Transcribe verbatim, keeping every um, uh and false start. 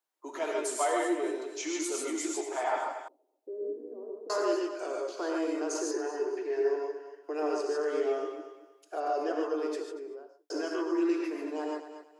who kind of inspired you to choose the musical path? I started uh, playing, messing around with the piano when I was very young. Uh, never really took any lessons. Never really connected